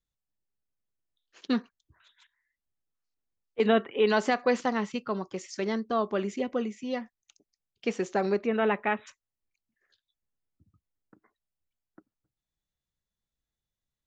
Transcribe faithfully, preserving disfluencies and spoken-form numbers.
Y no, y no se acuestan así como que se sueñan todo, policía, policía, que se están metiendo a la casa.